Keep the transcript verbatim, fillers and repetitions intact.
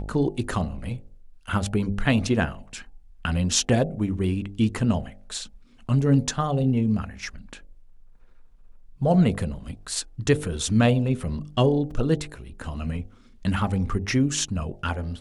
political economy has been painted out, and instead we read economics under entirely new management. Modern economics differs mainly from old political economy in having produced no Adam